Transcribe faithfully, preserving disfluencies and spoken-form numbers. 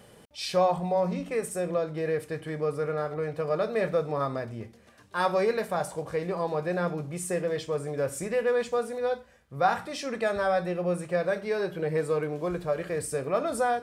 شاه ماهی که استقلال گرفته توی بازار نقل و انتقالات مهرداد محمدیه. اوایل فصل خب خیلی آماده نبود، بیست دقیقه بهش بازی میداد، سی دقیقه بهش بازی میداد. وقتی شروع کرد نود دقیقه بازی کردن که یادتونه هزارمین گل تاریخ استقلال رو زد